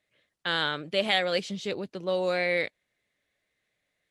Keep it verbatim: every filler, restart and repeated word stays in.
Um, they had a relationship with the Lord.